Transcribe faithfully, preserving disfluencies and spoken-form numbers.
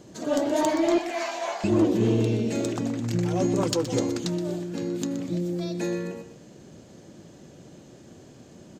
A l'altre dels jocs.